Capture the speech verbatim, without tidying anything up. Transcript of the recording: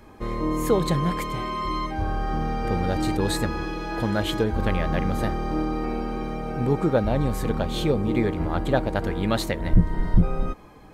そうじゃなくて、友達同士でもこんなひどいことにはなりません。僕が何をするか火を見るよりも明らかだと言いましたよね。